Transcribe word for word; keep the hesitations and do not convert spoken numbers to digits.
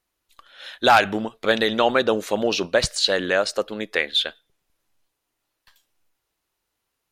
L'album prende il nome da un famoso best seller statunitense.